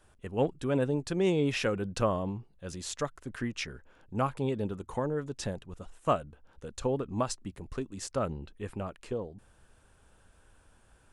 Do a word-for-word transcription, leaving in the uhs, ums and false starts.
"It won't do anything to me," shouted Tom, as he struck the creature, knocking it into the corner of the tent with a thud that told it must be completely stunned, if not killed.